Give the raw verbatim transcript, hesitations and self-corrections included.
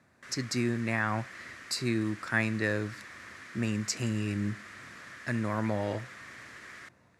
to do now to kind of maintain a normal